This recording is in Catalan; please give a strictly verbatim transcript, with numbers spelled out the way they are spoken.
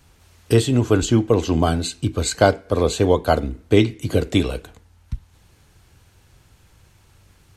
És inofensiu per als humans i pescat per la seua carn, pell i cartílag.